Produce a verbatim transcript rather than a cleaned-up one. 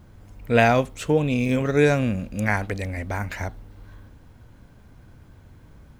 แล้วช่วงนี้เรื่องงานเป็นยังไงบ้างครับ